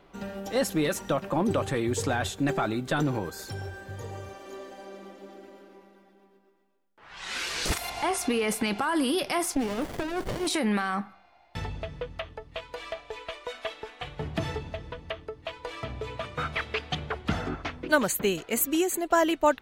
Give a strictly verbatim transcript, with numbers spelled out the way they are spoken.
S B S dot come dot A you slash Nepali जानुहोस्। S B S Nepali S B S टेलिभिजनमा नमस्ते। S B S Nepali